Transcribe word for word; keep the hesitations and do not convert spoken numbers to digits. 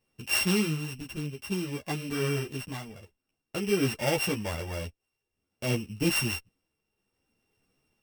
choose between the two, under is my way. Under is also my way. And this is